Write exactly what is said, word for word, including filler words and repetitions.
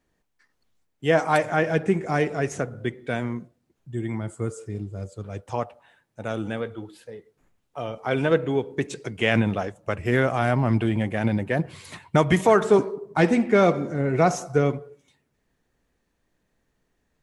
Yeah, I, I, I think I, I said big time during my first sales as well. I thought that I'll never do say, uh, I'll never do a pitch again in life, but here I am, I'm doing again and again. Now before, so I think, um, uh, Russ, the,